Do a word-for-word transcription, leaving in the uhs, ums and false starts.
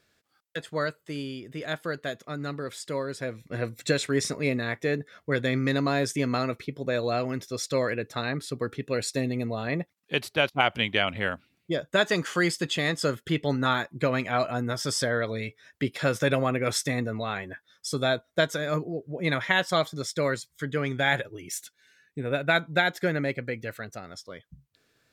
It's worth the the effort that a number of stores have, have just recently enacted, where they minimize the amount of people they allow into the store at a time, so where people are standing in line. It's that's happening down here. Yeah, that's increased the chance of people not going out unnecessarily because they don't want to go stand in line. So that that's a, you know, hats off to the stores for doing that at least. You know, that that that's going to make a big difference, honestly.